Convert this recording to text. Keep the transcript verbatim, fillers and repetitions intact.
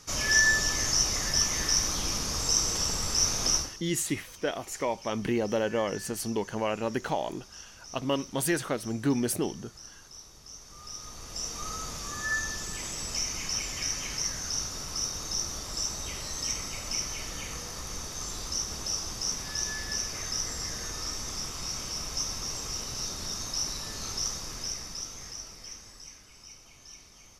I syfte att skapa en bredare rörelse som då kan vara radikal. Att man, man ser sig själv som en gummisnodd.